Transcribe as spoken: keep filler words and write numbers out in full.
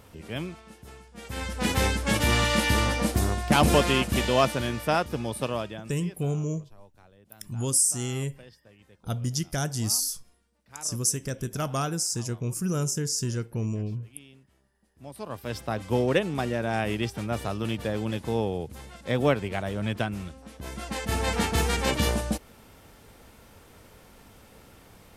Kanpotik doazenentzat mozorroa jantzi. Tem como você abdicar disso. Se você quer ter trabalho, seja como freelancer, seja como... Mozorro festa goren mailara iristen da Zaldunita eguneko eguerdi garai honetan.